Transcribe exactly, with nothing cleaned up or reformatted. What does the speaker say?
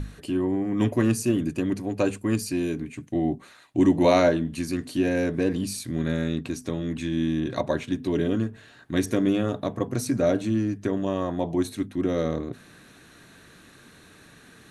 que eu não conheci ainda, e tenho muita vontade de conhecer, do tipo Uruguai, dizem que é belíssimo, né, em questão de a parte litorânea, mas também a, a própria cidade tem uma, uma boa estrutura